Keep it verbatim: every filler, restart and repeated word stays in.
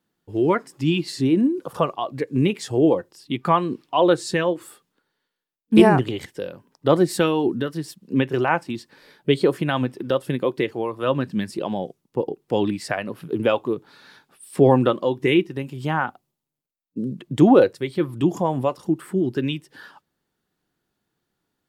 hoort die zin, of gewoon niks hoort. Je kan alles zelf inrichten. Ja. Dat is zo, dat is met relaties. Weet je, of je nou met, dat vind ik ook tegenwoordig wel met de mensen die allemaal po- poly's zijn, of in welke vorm dan ook daten, denk ik, ja, doe het. Weet je, doe gewoon wat goed voelt en niet